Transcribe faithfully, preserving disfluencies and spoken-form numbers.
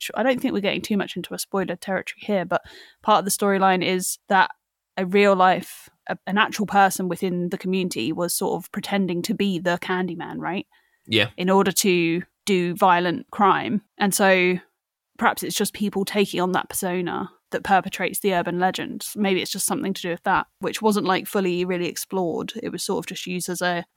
which I don't think we're getting too much into a spoiler territory here, but part of the storyline is that a real life, a, an actual person within the community was sort of pretending to be the Candyman, right? Yeah. In order to do violent crime. And so perhaps it's just people taking on that persona that perpetrates the urban legend. Maybe it's just something to do with that, which wasn't like fully really explored. It was sort of just used as a